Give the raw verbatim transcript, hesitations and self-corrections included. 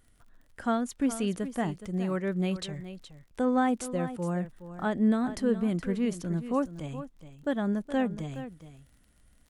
Cause precedes effect in the order of nature. The lights, therefore, ought not to have been produced on the fourth day, but on the third day.